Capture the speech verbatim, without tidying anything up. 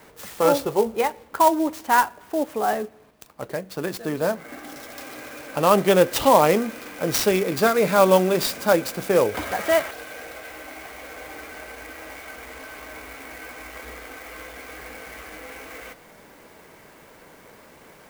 first of all? Yeah, cold water tap, full flow. Okay, so let's do that. And I'm going to time and see exactly how long this takes to fill. That's it.